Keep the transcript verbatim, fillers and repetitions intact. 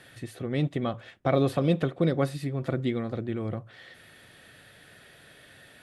questi strumenti, ma paradossalmente alcune quasi si contraddicono tra di loro.